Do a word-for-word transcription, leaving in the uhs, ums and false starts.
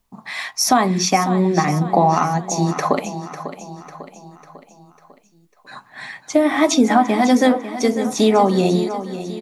蒜香南瓜鸡腿。就是它其实超甜，它就是就是鸡肉腌